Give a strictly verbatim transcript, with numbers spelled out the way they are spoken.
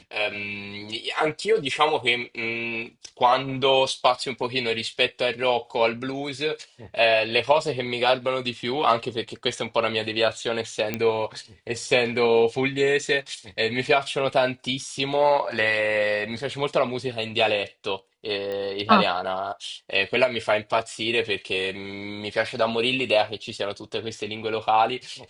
Ehm, anch'io diciamo che mh, quando spazio un pochino rispetto al rock o al blues, eh, le cose che mi garbano di più, anche perché questa è un po' la mia deviazione essendo, essendo pugliese, eh, mi piacciono tantissimo, le- mi piace molto la musica in dialetto. eh, Ah, italiana. Eh, quella mi fa impazzire perché mm, mi piace da morire l'idea che ci siano tutte queste lingue locali